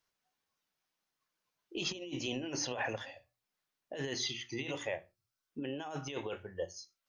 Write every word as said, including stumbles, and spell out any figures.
I tin i d-yennan ṣṣbaḥ lxir, ad as-yefk di lxir, mennaɣ ad d-yagar fell-as.